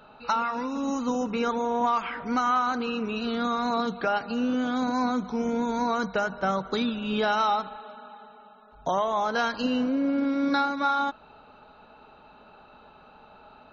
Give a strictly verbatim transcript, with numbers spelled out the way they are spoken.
أعوذ بالرحمن منك إن كنت تقيا قال إنما